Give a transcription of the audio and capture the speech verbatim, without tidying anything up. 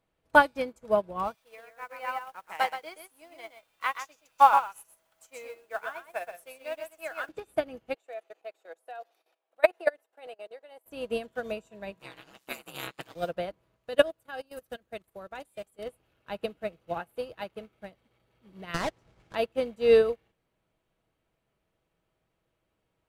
plugged into a wall here, Gabrielle. Okay. But this unit actually talks to your iPhone. So you notice here, I'm just sending picture after picture. So right here it's printing, and you're going to see the information right there. I'm going to show you the app in a little bit. But it'll tell you it's going to print four by sixes. I can print glossy. I can print matte. I can do